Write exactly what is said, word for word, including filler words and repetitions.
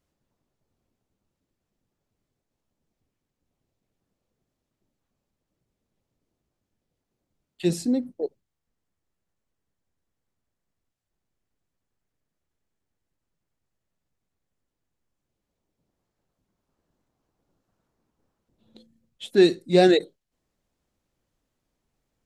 Kesinlikle. İşte yani